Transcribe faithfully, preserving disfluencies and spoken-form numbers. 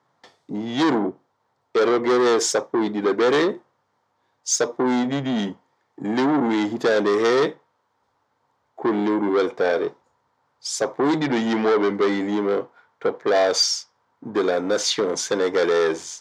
yeru e rogere sappo e ɗiɗaɓere sappo e ɗiɗi lewru e hitande he ko lewru weltare sappo e ɗiɗo yimoɓe mbayi lima to place de la nation sénégalaise.